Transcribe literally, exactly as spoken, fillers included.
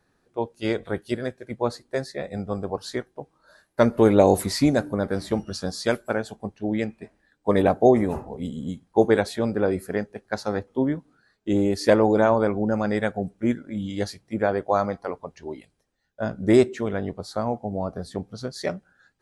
que requieren este tipo de asistencia, en donde, por cierto, tanto en las oficinas con atención presencial para esos contribuyentes, con el apoyo y cooperación de las diferentes casas de estudio, eh, se ha logrado de alguna manera cumplir y asistir adecuadamente a los contribuyentes. ¿Ah? De hecho, el año pasado, como atención presencial,